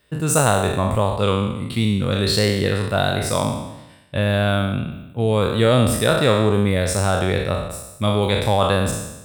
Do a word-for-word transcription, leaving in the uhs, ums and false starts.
lite så här vet man pratar om kvinnor eller tjejer och sånt där liksom. Eh, och jag önskar att jag vore mer så här, du vet, att man vågar ta den